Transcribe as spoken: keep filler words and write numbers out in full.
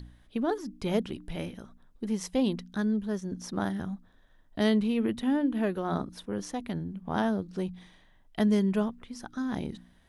He was deadly pale, with his faint, unpleasant smile, and he returned her glance for a second wildly, and then dropped his eyes.